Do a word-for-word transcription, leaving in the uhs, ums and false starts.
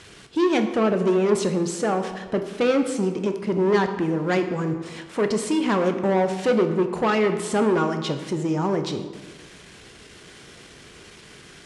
He had thought of the answer himself, but fancied it could not be the right one, for to see how it all fitted required some knowledge of physiology.